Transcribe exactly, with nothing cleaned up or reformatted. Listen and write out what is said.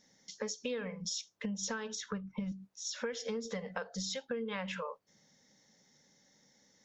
experience coincides with his first instance of the supernatural.